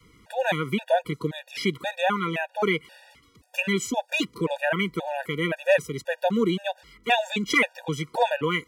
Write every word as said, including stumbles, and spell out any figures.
ha vinto anche come Sheet, quindi è un allenatore che nel suo piccolo, chiaramente con una carriera diversa rispetto a Mourinho, è un vincente, così come lo è